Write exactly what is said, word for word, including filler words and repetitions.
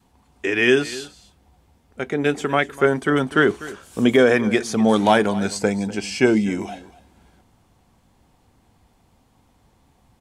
It is a condenser microphone through and through. Let me go ahead and get some more light on this thing and just show you.